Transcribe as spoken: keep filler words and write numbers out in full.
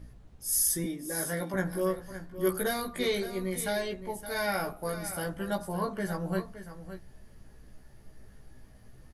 Sí, la saga, por ejemplo, yo creo que en esa época, cuando estaba en pleno apogeo, empezamos